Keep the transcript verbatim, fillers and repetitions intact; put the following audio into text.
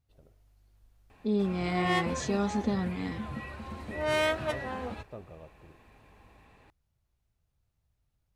いいね、幸せだよね。単価上がってる。